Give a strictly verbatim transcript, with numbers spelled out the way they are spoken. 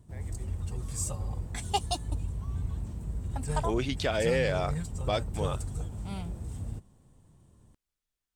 Çok pis ama. O hikaye ya. Bakma.